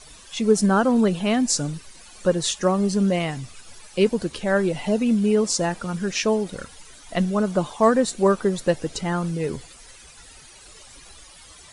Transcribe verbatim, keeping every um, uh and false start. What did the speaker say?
She was not only handsome, but as strong as a man, able to carry a heavy meal sack on her shoulder, and one of the hardest workers that the town knew.